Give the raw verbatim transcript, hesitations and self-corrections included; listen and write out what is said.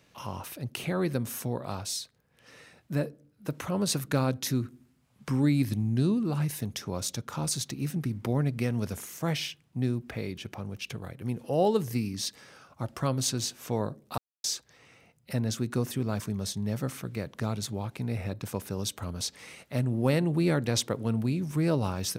off and carry them for us. That the promise of God to breathe new life into us, to cause us to even be born again with a fresh new page upon which to write. I mean, all of these are promises for us. And as we go through life, we must never forget God is walking ahead to fulfill his promise. And when we are desperate, when we realize that